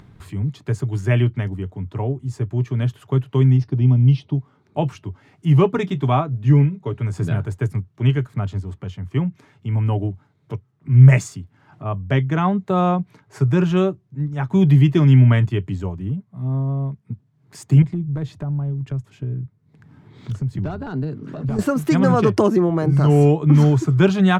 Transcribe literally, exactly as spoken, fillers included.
филм, че те са го взели от неговия контрол и се е получило нещо, с което той не иска да има нищо общо. И въпреки това, Дюн, който не се смята естествено по никакъв начин за успешен филм, има много меси бекграунд, съдържа някои удивителни моменти и епизоди. Стинг ли беше там, май участваше? Не съм сигурен. Да, да, не, да. не съм стигнала до този момент. Но, но съдържа ня...